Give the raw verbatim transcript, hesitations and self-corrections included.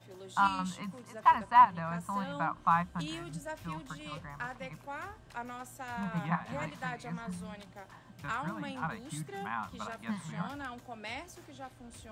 Um, it's, it's kind of sad though, it's only about five hundred e o desafio de adequar a nossa realidade amazônica a uma indústria que já funciona, a um comércio que já funciona.